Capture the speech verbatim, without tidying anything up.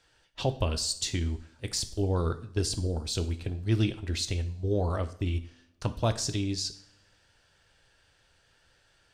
help us to explore this more so we can really understand more of the complexities